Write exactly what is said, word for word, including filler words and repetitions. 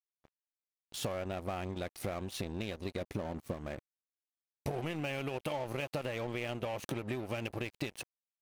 sa jag när Wang lagt fram sin nedriga plan för mig. Påminn mig att låta avrätta dig om vi en dag skulle bli ovänner på riktigt.